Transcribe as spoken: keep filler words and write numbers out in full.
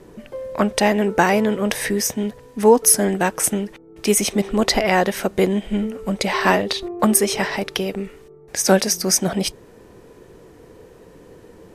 und deinen Beinen und Füßen Wurzeln wachsen, die sich mit Mutter Erde verbinden und dir Halt und Sicherheit geben. Solltest du es noch nicht